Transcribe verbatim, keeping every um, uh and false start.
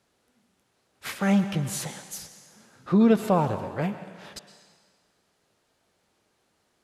Frankincense. Who would have thought of it, right?